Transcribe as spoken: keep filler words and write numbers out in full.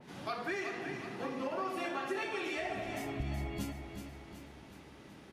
और फिर उन दोनों से बचने के लिए